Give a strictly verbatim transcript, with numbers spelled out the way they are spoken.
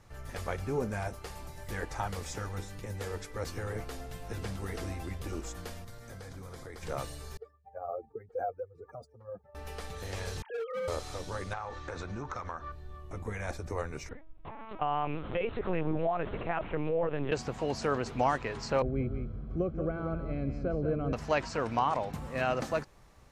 And by doing that, their time of service in their express area has been greatly reduced, and they're doing a great job. Uh, great to have them as a customer, and uh, right now, as a newcomer, a great asset to our industry. Um, basically, we wanted to capture more than just the full-service market, so we looked around and settled in on the FlexServe model. Uh, the Flex